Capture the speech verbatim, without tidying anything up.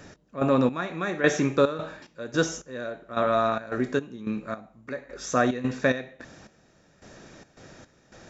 Oh no no, mine mine very simple. Uh, just uh, uh, written in uh, black science fair.